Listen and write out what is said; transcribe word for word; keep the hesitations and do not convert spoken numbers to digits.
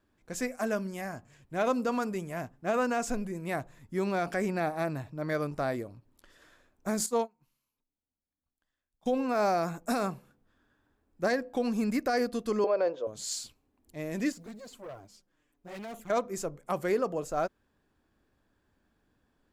Kasi alam niya, naramdaman din niya, naranasan din niya yung uh, kahinaan na meron tayo. And so, kung, uh, uh, dahil kung hindi tayo tutulungan ng Diyos, and this is good news for us, na enough help is available sa